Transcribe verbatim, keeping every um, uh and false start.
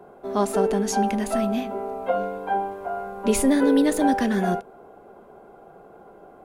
放送をお楽しみくださいね。リスナーの皆様からの